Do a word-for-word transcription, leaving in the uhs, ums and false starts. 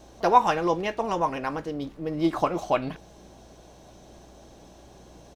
แต่ว่าหอยนางรมเนี่ยต้องระวังเลยนะมันจะมีมันมีขนขน